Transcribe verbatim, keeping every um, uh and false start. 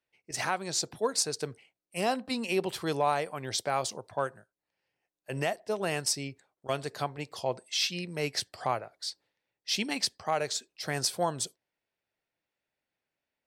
is having a support system and being able to rely on your spouse or partner. Annette Delancey runs a company called She Makes Products. She Makes Products transforms